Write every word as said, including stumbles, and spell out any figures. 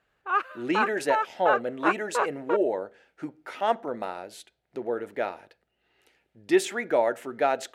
Leaders at home and leaders in war who compromised the Word of God. Disregard for God's